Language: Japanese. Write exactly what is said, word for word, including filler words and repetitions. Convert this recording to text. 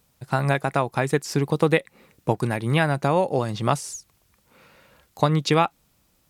考え方を解説することで僕なりにあなたを応援します。こんにちは。